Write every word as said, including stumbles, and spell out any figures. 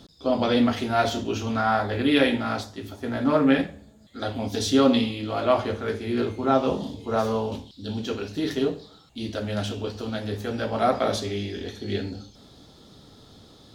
Como podéis imaginar, supuso una alegría y una satisfacción enorme la concesión y los elogios que ha recibido el jurado, un jurado de mucho prestigio, y también ha supuesto una inyección de moral para seguir escribiendo.